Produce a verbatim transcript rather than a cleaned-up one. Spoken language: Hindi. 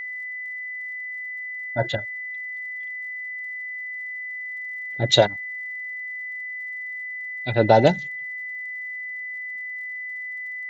अच्छा। अच्छा। अच्छा दादा।